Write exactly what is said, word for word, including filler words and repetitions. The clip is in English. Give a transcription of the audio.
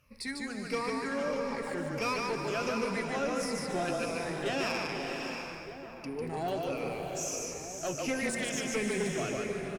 Two and Gone Girl? I forgot what the other movie was, but uh, yeah. Doing all those. Oh, Curious Case of Benjamin Button.